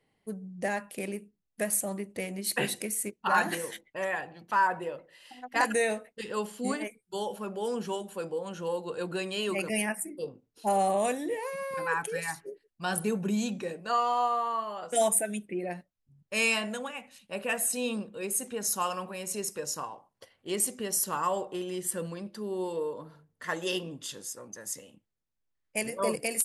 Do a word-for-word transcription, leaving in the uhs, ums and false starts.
daquele versão de tênis que eu esqueci lá. Pádel, é, de pádel. Ah, Cara, deu. eu E fui, aí, bo- foi bom o jogo, foi bom o jogo. Eu ganhei o aí ganhasse. campeonato, Olha, campeonato, que é, chique. mas deu briga. Nossa! Nossa, mentira. É, não é. É que assim, esse pessoal, eu não conhecia esse pessoal. Esse pessoal, eles são muito calientes, vamos dizer assim. Ele, ele, Entendeu? eles